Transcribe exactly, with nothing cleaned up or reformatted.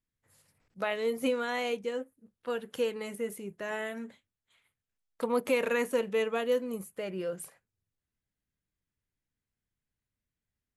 Van encima de ellos porque necesitan como que resolver varios misterios.